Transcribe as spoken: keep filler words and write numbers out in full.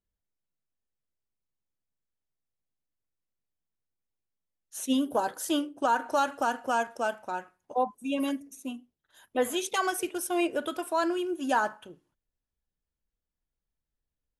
Sim, claro que sim. Claro, claro, claro, claro, claro, claro. Obviamente que sim. Mas isto é uma situação, eu estou a falar no imediato.